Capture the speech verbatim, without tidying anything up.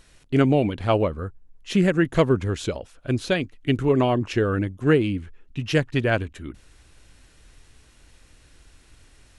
In a moment, however, she had recovered herself and sank into an armchair in a grave, dejected attitude.